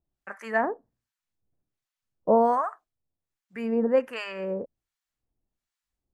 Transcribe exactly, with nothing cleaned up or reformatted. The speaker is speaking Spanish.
partida o vivir de que